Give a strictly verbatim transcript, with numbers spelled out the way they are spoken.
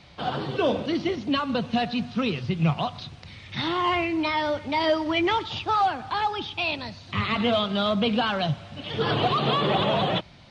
Look, this is number thirty-three, is it not? Oh, no, no, we're not sure. Are we, Seamus? I don't know, Big Laura.